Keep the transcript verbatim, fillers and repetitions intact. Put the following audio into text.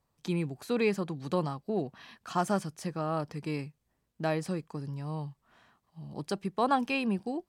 느낌이 목소리에서도 묻어나고 가사 자체가 되게 날 서 있거든요. 어, 어차피 뻔한 게임이고